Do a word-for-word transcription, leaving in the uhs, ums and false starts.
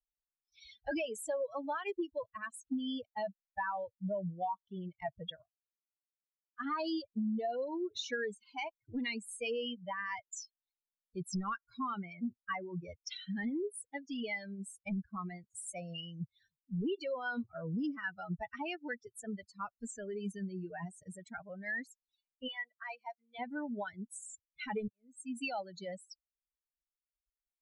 Okay, so a lot of people ask me about the walking epidural. I know sure as heck when I say that it's not common, I will get tons of D Ms and comments saying, we do them or we have them. But I have worked at some of the top facilities in the U S as a travel nurse, and I have never once had an anesthesiologist